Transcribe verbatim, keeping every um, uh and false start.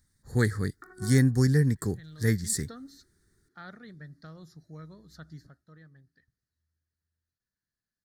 ꯍꯣꯏ ꯍꯣꯏ, ꯌꯦꯟ ꯕꯣꯏꯂꯔꯅꯤꯀꯣ ꯂꯩꯔꯤꯁꯦ꯫